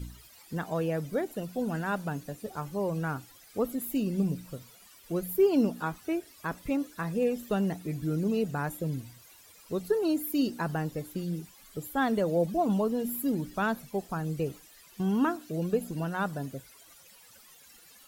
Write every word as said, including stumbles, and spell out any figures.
Na ɔyɛ Britain fo wɔn abankɛse ahorow na wɔsisi no mu kor. Wosii no afe apem aheeson na aduonum ebaasa mu. Wotumi sii abankɛse yi osan de wɔbɔ mmɔden siw France fo kwan de mma wɔn besi wɔn abankɛse.